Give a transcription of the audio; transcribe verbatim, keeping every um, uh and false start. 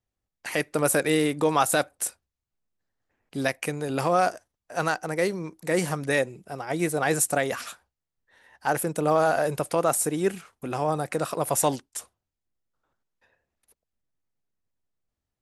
حته مثلا ايه جمعه سبت. لكن اللي هو انا انا جاي جاي همدان، انا عايز انا عايز استريح. عارف انت اللي هو انت بتقعد على السرير واللي هو انا كده خلاص فصلت.